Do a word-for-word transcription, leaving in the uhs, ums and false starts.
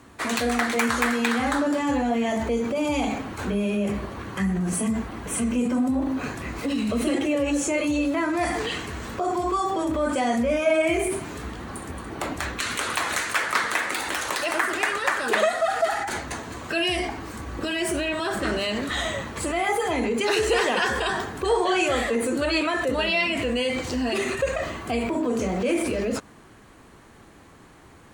子供と一緒にランドガールをやってて、であのさ酒ともお酒を一緒に飲むポポポポポちゃんです。やっぱ滑りましたねこれこれ滑りましたね。滑らせないで、うちの一緒じゃんポポいよってツッコミ待ってた、盛り上げてねはい、はい、ポポちゃんです。よろしく